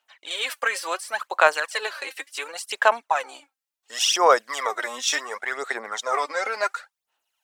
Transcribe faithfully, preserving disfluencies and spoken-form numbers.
и в производственных показателях эффективности компании. Еще одним ограничением при выходе на международный рынок